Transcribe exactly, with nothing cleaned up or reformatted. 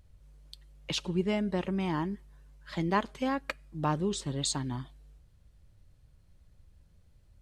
Eskubideen bermean, jendarteak badu zeresana.